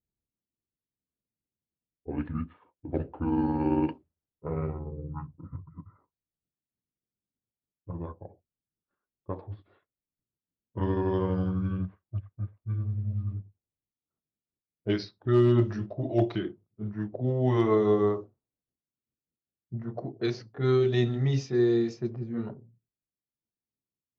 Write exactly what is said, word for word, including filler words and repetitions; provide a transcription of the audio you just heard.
avec lui. Donc, euh, euh, ah, d'accord. Quatre aussi. Euh, hmm, est-ce que du coup, ok. Du coup, euh, du coup, est-ce que l'ennemi c'est c'est des humains?